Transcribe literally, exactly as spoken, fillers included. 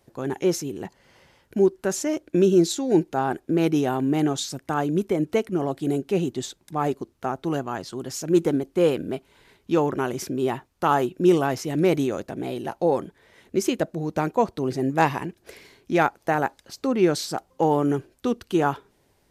esillä. Mutta se, mihin suuntaan media on menossa tai miten teknologinen kehitys vaikuttaa tulevaisuudessa, miten me teemme journalismia tai millaisia medioita meillä on, niin siitä puhutaan kohtuullisen vähän. Ja täällä studiossa on tutkija